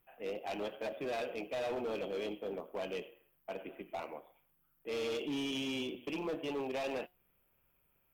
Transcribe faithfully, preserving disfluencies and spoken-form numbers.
eh, a nuestra ciudad en cada uno de los eventos en los cuales participamos. Eh, y Frigma tiene un gran